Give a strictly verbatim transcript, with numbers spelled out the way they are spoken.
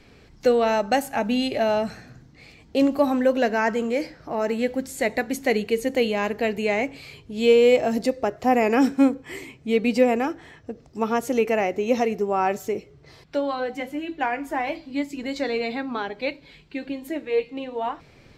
तो बस अभी इनको हम लोग लगा देंगे। और ये कुछ सेटअप इस तरीके से तैयार कर दिया है। ये जो पत्थर है ना ये भी जो है ना वहाँ से लेकर आए थे, ये हरिद्वार से। तो जैसे ही प्लांट्स आए ये सीधे चले गए हैं मार्केट, क्योंकि इनसे वेट नहीं हुआ।